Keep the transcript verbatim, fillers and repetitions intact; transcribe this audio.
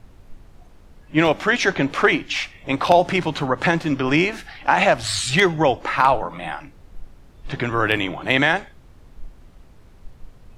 You know, a preacher can preach and call people to repent and believe. I have zero power, man, to convert anyone. Amen?